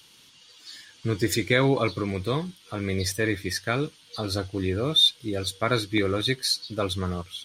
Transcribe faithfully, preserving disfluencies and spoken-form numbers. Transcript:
Notifiqueu el promotor, el Ministeri Fiscal, els acollidors i els pares biològics dels menors.